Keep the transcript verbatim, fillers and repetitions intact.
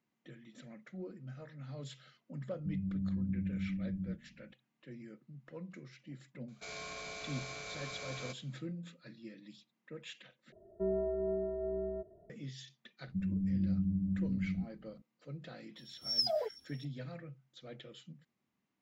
der Literatur im Herrenhaus und war Mitbegründer der Schreibwerkstatt der Jürgen-Ponto-Stiftung, die seit zweitausendfünf alljährlich dort stattfindet. Er ist aktueller Turmschreiber von Deidesheim für die Jahre zweitausendfünf